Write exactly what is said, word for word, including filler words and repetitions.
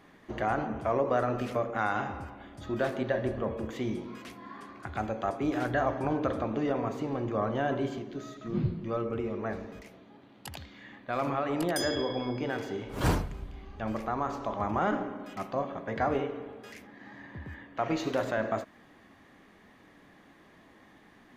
Kan kalau barang tipe A sudah tidak diproduksi, akan tetapi ada oknum tertentu yang masih menjualnya di situs jual beli online. Dalam hal ini ada dua kemungkinan sih. Yang pertama stok lama atau H P K W. Tapi sudah saya pastikan